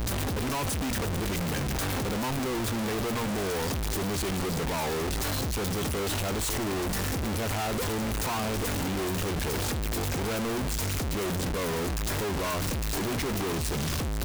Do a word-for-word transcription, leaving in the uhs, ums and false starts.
I do not speak of living men, but among those who labor no more when this England devours, said the first Travis Gould, who had had only five real voters: Reynolds, Rhodesborough, Hogarth, Richard Wilson,